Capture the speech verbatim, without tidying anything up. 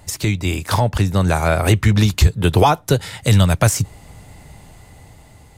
Est-ce qu'il y a eu des grands présidents de la République de droite? Elle n'en a pas cité.